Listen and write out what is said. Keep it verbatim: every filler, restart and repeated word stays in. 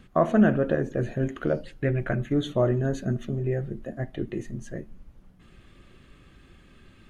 Often advertised as health clubs, they may confuse foreigners unfamiliar with the activities inside.